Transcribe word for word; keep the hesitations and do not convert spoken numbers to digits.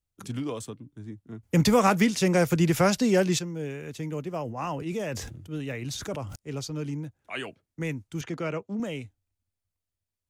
Det lyder også sådan, vil jeg sige. Ja. Jamen, det var ret vildt, tænker jeg, fordi det første, jeg ligesom øh, tænkte over, det var wow, ikke at, du ved, jeg elsker dig, eller sådan noget lignende. Ah, jo. Men du skal gøre dig umage.